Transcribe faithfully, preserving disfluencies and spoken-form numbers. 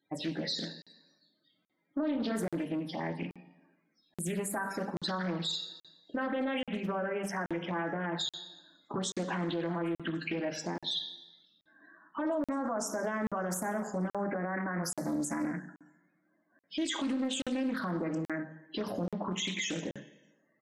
عجیبشه. ما اینجا زندگی میکردیم. زیر سقف کوتاهش، لابلای دیوارای تله کردهش، پشت پنجره های دود گرفتش. حالا اونا واسدادن بالا سر خونه و دارن منو صدا میزنن. هیچ کدومش رو نمیخوان ببینن که خونه کوچیک شده.